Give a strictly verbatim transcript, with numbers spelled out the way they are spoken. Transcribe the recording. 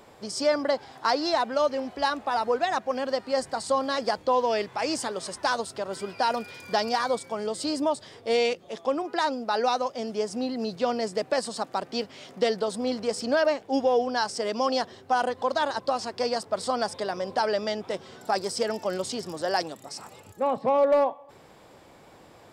diciembre, ahí habló de un plan para volver a poner de pie esta zona y a todo el país, a los estados que resultaron dañados con los sismos, eh, con un plan valuado en diez mil millones de pesos a partir del dos mil diecinueve. Hubo una ceremonia para recordar a todas aquellas personas que lamentablemente fallecieron con los sismos del año pasado. No solo